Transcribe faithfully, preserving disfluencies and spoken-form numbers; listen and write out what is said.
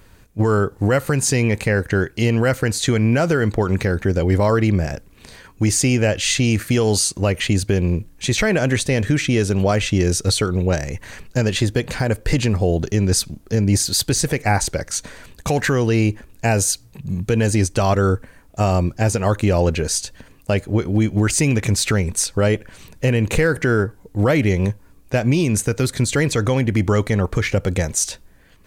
we're referencing a character in reference to another important character that we've already met. We see that she feels like she's been she's trying to understand who she is and why she is a certain way, and that she's been kind of pigeonholed in this in these specific aspects culturally, as Benezia's daughter, um, as an archaeologist. Like we, we we're seeing the constraints, right? And in character writing, that means that those constraints are going to be broken or pushed up against.